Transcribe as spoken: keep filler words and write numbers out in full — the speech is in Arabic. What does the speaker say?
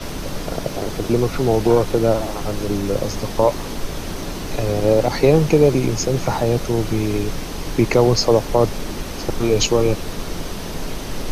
أكلمك في موضوع كده عن الأصدقاء. آه، أحيانا كده الإنسان في حياته بي- بيكون صداقات شوية شوية.